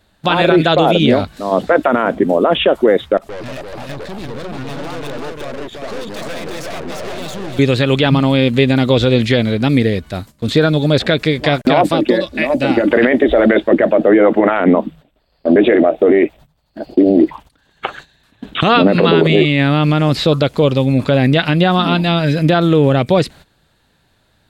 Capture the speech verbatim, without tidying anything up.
Van era andato via. No, aspetta un attimo, lascia questa. Subito se lo chiamano e vede una cosa del genere, dammi retta. Considerando come sca- che ca- no, ha fatto perché, eh, no, perché altrimenti sarebbe scappato via dopo un anno. Invece è rimasto lì. Quindi mamma mia, mamma, non sono d'accordo comunque, dai, andiamo, andiamo, andiamo, andiamo allora, poi